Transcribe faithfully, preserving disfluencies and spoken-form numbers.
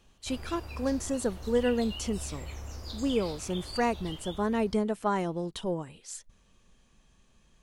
She caught glimpses of glitter and tinsel, wheels and fragments of unidentifiable toys.